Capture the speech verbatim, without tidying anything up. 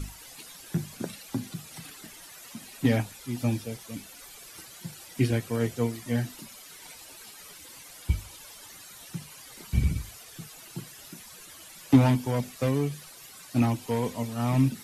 Yeah, he's on second. He's like right over here. You want to go up those, and I'll go around.